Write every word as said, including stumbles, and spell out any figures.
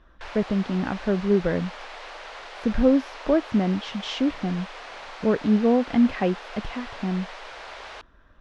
for thinking of her bluebird. Suppose sportsmen should shoot him, or eagles and kites attack him?